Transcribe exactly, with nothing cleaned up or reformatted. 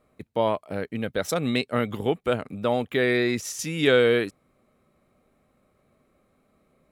et pas euh, une personne, mais un groupe. Donc, euh, si euh,